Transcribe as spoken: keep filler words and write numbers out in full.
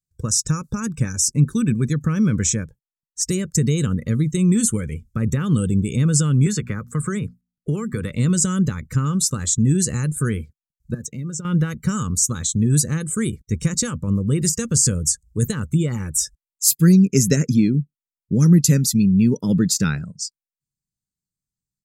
plus top podcasts included with your Prime membership. Stay up to date on everything newsworthy by downloading the Amazon Music app for free, or go to amazon.com slash news ad free. That's amazon.com slash news ad free to catch up on the latest episodes without the ads. Spring, is that you? Warmer temps mean new Allbirds styles.